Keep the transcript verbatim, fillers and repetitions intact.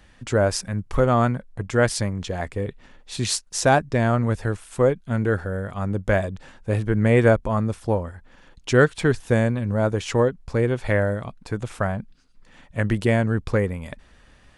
dress and put on a dressing jacket, she sat down with her foot under her on the bed that had been made up on the floor, jerked her thin and rather short plait of hair to the front, and began replaiting it.